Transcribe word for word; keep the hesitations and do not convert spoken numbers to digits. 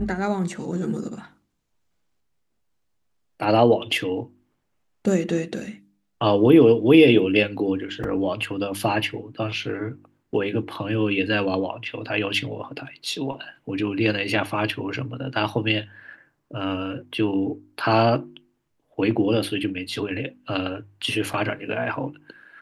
打打网球什么的吧。打打网球对对对。啊，我有我也有练过，就是网球的发球。当时我一个朋友也在玩网球，他邀请我和他一起玩，我就练了一下发球什么的。但后面呃就他回国了，所以就没机会练，呃继续发展这个爱好了。